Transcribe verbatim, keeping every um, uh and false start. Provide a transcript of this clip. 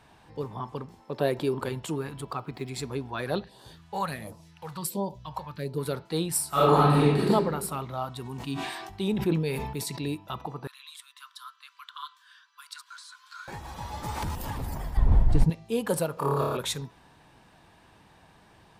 और वहाँ पर पता है कि उनका इंटरव्यू है जो काफ़ी तेज़ी से भाई वायरल हो रहे हैं। और दोस्तों आपको पता है दो हज़ार तेईस साल कितना बड़ा साल रहा जब उनकी तीन फिल्में बेसिकली आपको पता है रिलीज हुई थी। आप जानते हैं पठान भाई जिसने एक हज़ार करोड़ का कलेक्शन